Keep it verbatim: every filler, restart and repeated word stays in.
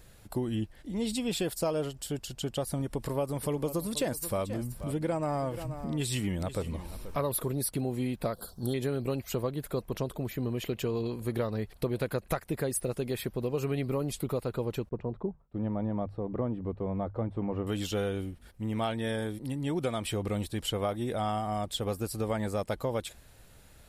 I, i nie zdziwię się wcale, że, czy, czy, czy czasem nie poprowadzą Falubas do zwycięstwa. Wygrana nie zdziwi mnie na pewno. Adam Skórnicki mówi tak, nie jedziemy bronić przewagi, tylko od początku musimy myśleć o wygranej. Tobie taka taktyka i strategia się podoba, żeby nie bronić, tylko atakować od początku? Tu nie ma, nie ma co bronić, bo to na końcu może wyjść, że minimalnie nie, nie uda nam się obronić tej przewagi, a, a trzeba zdecydowanie zaatakować.